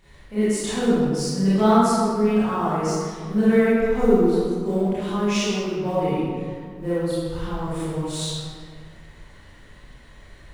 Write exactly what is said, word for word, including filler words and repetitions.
in its tones, in the glance of the green eyes, in the very pose of the gaunt, high-shouldered body, there was power force.